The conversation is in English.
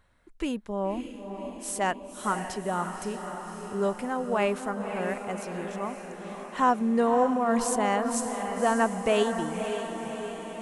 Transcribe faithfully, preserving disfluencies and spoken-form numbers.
People, said Humpty Dumpty, looking away from her as usual, have no more sense than a baby.